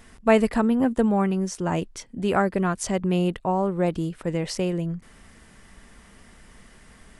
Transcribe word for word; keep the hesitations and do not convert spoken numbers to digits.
By the coming of the morning's light, the Argonauts had made all ready for their sailing.